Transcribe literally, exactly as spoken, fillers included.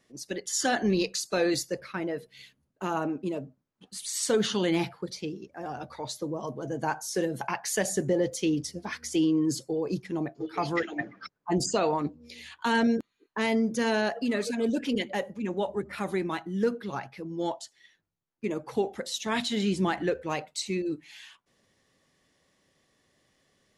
but it certainly exposed the kind of, um, you know, social inequity uh, across the world, whether that's sort of accessibility to vaccines or economic recovery and so on. Um, and, uh, you know, kind of looking at, at, you know, what recovery might look like and what, you know, corporate strategies might look like to